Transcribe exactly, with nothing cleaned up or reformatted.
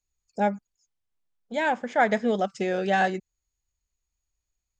Um, yeah, for sure, I definitely would love to, yeah, you